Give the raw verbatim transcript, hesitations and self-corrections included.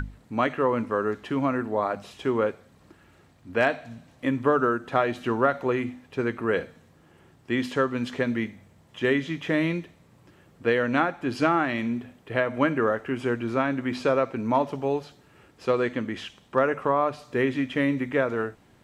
microinverter, two hundred watts to it. That inverter ties directly to the grid. These turbines can be daisy chained. They are not designed to have wind directors. They're designed to be set up in multiples so they can be spread across, daisy chained together.